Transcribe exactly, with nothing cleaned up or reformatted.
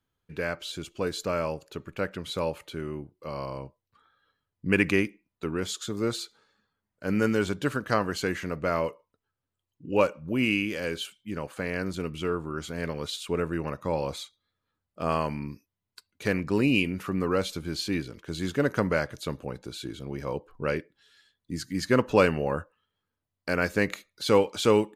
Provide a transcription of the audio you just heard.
adapts his play style to protect himself to uh, mitigate the risks of this. And then there's a different conversation about what we as, you know, fans and observers, analysts, whatever you want to call us, um, can glean from the rest of his season. Because he's going to come back at some point this season, we hope, right? He's he's going to play more. And I think, so so